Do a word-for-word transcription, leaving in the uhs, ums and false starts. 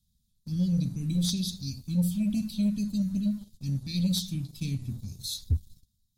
Among the producers are Infinity Theatre Company and Perry Street Theatre Plays.